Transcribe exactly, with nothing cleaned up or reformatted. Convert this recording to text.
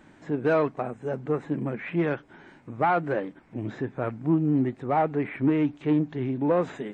Die Welt, als er das im Mashiach Wadai, und sie verbunden mit Wadai Schmei, kennt die Hilossi,